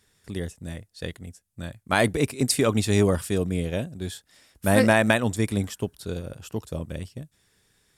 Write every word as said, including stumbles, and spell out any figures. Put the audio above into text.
geleerd. Nee, zeker niet. Nee. Maar ik, ik interview ook niet zo heel erg veel meer. Hè? Dus mijn, mijn, mijn ontwikkeling stopt, uh, stokt wel een beetje.